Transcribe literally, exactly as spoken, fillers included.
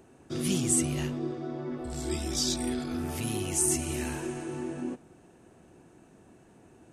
Vizia. Vizia. Vizia.